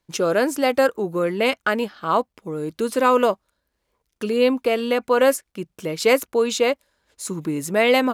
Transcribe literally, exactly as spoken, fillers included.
Insurance letter उगडलें आनी हांव पळयतच रावलों. क्लेम केल्ले परस कितलेशेच पयशे सुबेज मेळ्ळे म्हाका.